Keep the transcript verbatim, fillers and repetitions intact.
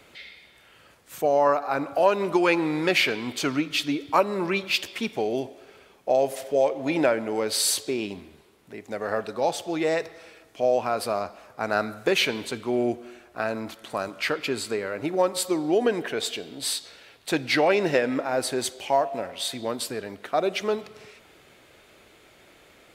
for an ongoing mission to reach the unreached people of what we now know as Spain. They've never heard the gospel yet. Paul has a, an ambition to go and plant churches there. And he wants the Roman Christians to join him as his partners. He wants their encouragement.